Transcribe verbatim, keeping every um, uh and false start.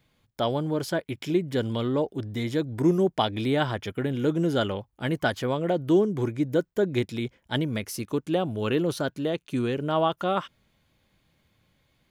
सत्तावन वर्सा इटलींत जल्मल्लो उद्देजक ब्रुनो पाग्लिया हाचेकडेन लग्न जालो आनी ताचेवांगडा दोन भुरगीं दत्तक घेतलीं आनी मेक्सिकोंतल्या मोरेलोसांतल्या क्युएर्नावाका हांगासर रावतात.